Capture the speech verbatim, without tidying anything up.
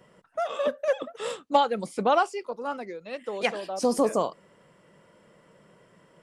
まあでも素晴らしいことなんだけどね、同いや、調だっそうそうて。そう。